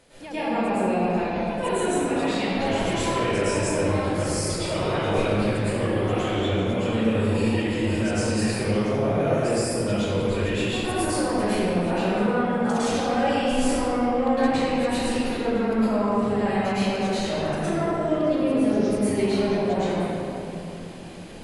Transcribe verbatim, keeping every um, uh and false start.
Ja bardzo zadowolona. Bardzo sympatycznie. System może nie do takich wielkich nazwisk w tym roku, ale jest to nasze opowiedzieć. To są takie uważam. No, z kolei są raczej dla wszystkich, które banko wydają się na szkołę. No, nie widzę różnicy, jeśli chodzi o poziom.